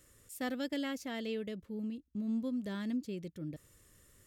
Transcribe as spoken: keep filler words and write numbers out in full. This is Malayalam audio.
സർവകലാശാലയുടെ ഭൂമി മുമ്പും ദാനം ചെയ്തിട്ടുണ്ട്